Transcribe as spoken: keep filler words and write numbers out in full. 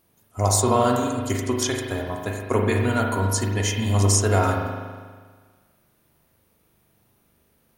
Hlasování o těchto třech tématech proběhne na konci dnešního zasedání.